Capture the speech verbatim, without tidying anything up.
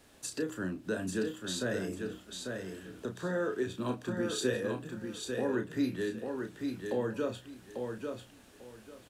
It's different than it's just different saying. Than just saying. The prayer is not the to be said, not to be said, or repeated, or repeated, or just, or just.